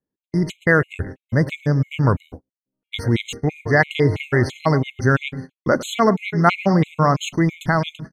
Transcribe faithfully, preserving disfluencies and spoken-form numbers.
each character, making them memorable. As we explore Jackée Harry's Hollywood journey, let's celebrate not only her on-screen talent,